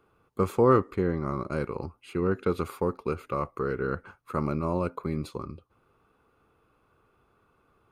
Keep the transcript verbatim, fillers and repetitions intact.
Before appearing on "Idol", she worked as a forklift operator from Inala, Queensland.